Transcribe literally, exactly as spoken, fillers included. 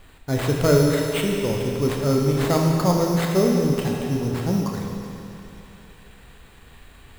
I suppose she thought it was only some common stone cat who was hungry.